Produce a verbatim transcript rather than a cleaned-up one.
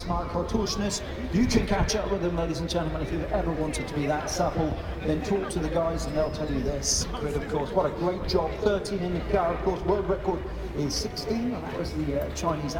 Marco Tushnis. You can catch up with them, ladies and gentlemen. If you've ever wanted to be that supple, then talk to the guys and they'll tell you their secret, of course. What a great job. thirteen in the car, of course. World record is sixteen, and that was the uh, Chinese